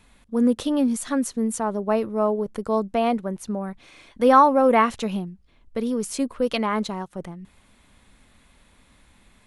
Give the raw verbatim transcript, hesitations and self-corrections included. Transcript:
When the king and his huntsmen saw the white roe with the gold band once more, they all rode after him, but he was too quick and agile for them.